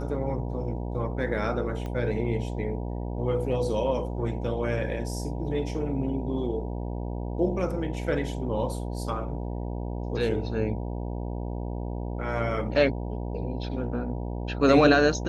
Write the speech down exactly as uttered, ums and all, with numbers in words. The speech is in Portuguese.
tem uma, tem uma pegada mais diferente, tem ou é filosófico, ou então é, é simplesmente um mundo completamente diferente do nosso, sabe? Poxa, Sei, sei. ah, É, deixa eu dar deixa eu dar uma tem olhada nessa